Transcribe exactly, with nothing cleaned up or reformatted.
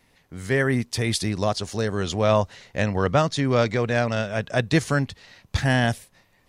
Very tasty, lots of flavor as well. And we're about to uh, go down a, a, a different path